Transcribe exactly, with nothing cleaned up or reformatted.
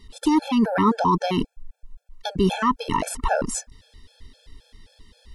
Can't hang around all day and be happy, I suppose.